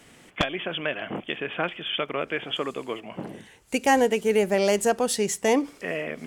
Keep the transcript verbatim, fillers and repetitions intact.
Καλή σας μέρα και σε εσάς και στους ακροατές σας όλο τον κόσμο. Τι κάνετε κύριε Βελέτζα, πώς είστε? Ε,